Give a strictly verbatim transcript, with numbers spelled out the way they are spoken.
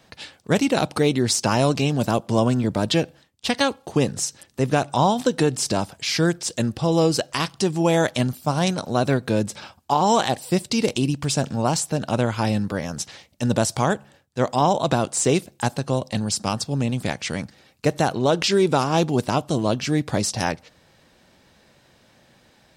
Ready to upgrade your style game without blowing your budget? Check out Quince. They've got all the good stuff, shirts and polos, activewear, and fine leather goods, all at fifty to eighty percent less than other high-end brands. And the best part? They're all about safe, ethical, and responsible manufacturing. Get that luxury vibe without the luxury price tag.